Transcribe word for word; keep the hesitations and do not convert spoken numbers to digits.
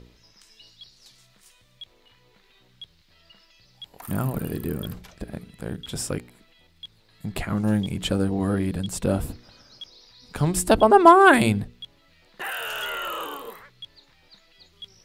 Now what are they doing? They're just like encountering each other worried and stuff. Come step on the mine!